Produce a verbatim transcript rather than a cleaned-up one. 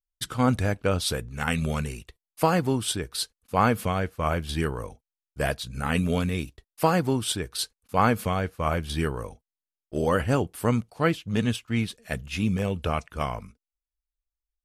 contact us at nine one eight, five oh six, five five five zero. That's nine one eight, five oh six, five five five zero. Or help from Christ Ministries at gmail dot com.